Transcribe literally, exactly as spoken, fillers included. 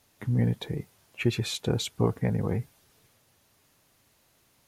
Community, Chichester spoke anyway.